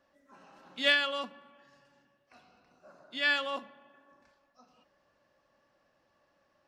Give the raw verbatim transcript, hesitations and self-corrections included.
Yellow. Yellow.